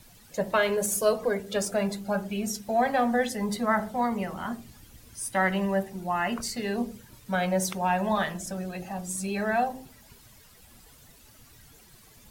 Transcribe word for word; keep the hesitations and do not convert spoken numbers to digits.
To find the slope, we're just going to plug these four numbers into our formula, starting with y two minus y one. So we would have zero